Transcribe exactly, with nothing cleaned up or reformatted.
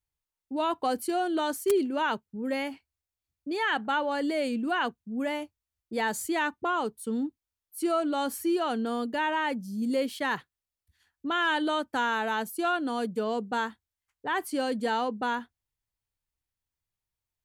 Wọ ọkọ̀ tí ó ń lọ sí ìlú Àkúrẹ́. Ní àbáwọlé ìlú Àkúrẹ́, yà sí apá ọ̀tún tí ó lọ sí ọ̀nà gáràjì Iléṣà. Máa lọ tààrà sí ọ̀nà ọjà ọba. Láti ọjà ọba,